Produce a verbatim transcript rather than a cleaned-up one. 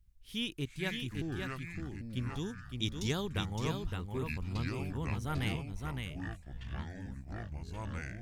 সি এতিয়া কিশোৰ কিন্তু এতিয়াও ডাঙৰ ডাঙৰ সন্মান কৰিব নাজানে নাজানে